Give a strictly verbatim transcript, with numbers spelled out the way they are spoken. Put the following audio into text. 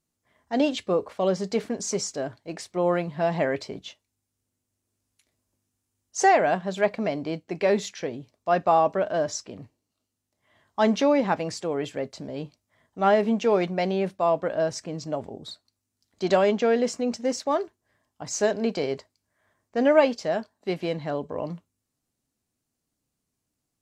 and each book follows a different sister exploring her heritage. Sarah has recommended The Ghost Tree by Barbara Erskine. I enjoy having stories read to me, and I have enjoyed many of Barbara Erskine's novels. Did I enjoy listening to this one? I certainly did. The narrator, Vivian Helbron,